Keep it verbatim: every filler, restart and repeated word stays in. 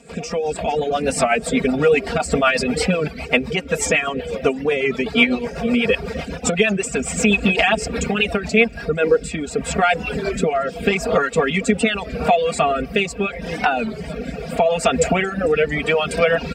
controls all along the side so you can really customize and tune and get the sound the way that you need it. So again, this is C E S twenty thirteen. Remember to subscribe to our face or to our YouTube channel. Follow us on Facebook. Um, follow us on Twitter or whatever you do on Twitter.